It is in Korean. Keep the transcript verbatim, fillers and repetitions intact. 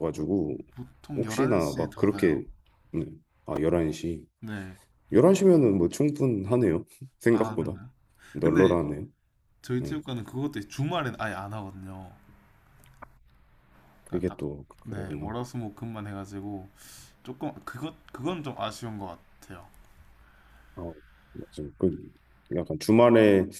가지고 보통 혹시나 열한 시에 막 그렇게. 들어가요. 네. 아, 열한 시. 네. 열한 시면은 뭐 충분하네요. 아, 생각보다. 그런가요? 근데 널널하네요. 저희 네. 체육관은 그것도 주말엔 아예 안 하거든요. 그러니까 그게 딱 또 네, 그거구나. 월화수목금만 해가지고 조금 그것 그건 좀 아쉬운 것 같아요. 어, 맞아요. 그 약간 주말에